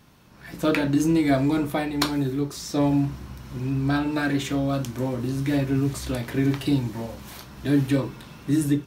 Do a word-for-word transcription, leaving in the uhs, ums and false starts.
I thought that this nigga, I'm gonna find him when he looks some malnourished or what, bro. This guy looks like real king, bro. Don't joke. This is the